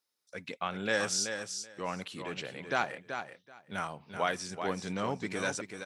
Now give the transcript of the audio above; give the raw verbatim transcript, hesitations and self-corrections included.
Again, unless, unless you're on a ketogenic diet. diet. Now, now, why is this important to know? Because that's